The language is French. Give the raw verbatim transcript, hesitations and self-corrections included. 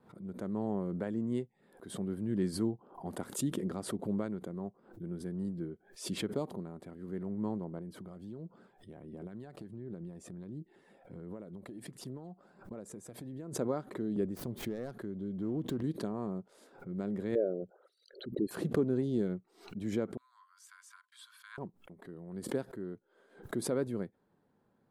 notamment euh, baleiniers, que sont devenus les zoos antarctiques, grâce au combat notamment de nos amis de Sea Shepherd, qu'on a interviewé longuement dans Baleines sous gravillon. Il y a, il y a Lamia qui est venue, Lamia Essemlali. Euh, voilà, donc effectivement, voilà, ça, ça fait du bien de savoir qu'il y a des sanctuaires, que de, de haute lutte, hein, euh, malgré euh, toutes les friponneries euh, du Japon, ça, ça a pu se faire. Donc euh, on espère que, que ça va durer.